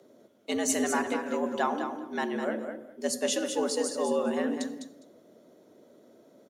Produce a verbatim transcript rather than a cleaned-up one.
In a cinematic rope-down maneuver, the special forces overwhelmed